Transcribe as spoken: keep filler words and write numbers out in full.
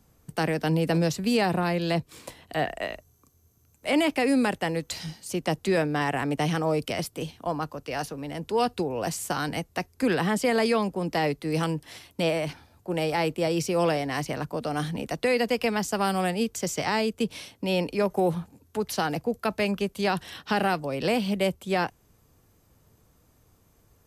tarjota niitä myös vieraille. En ehkä ymmärtänyt sitä työmäärää, mitä ihan oikeasti omakotiasuminen tuo tullessaan. Että kyllähän siellä jonkun täytyy ihan ne, kun ei äiti ja isi ole enää siellä kotona niitä töitä tekemässä, vaan olen itse se äiti, niin joku putsaa ne kukkapenkit ja haravoi lehdet ja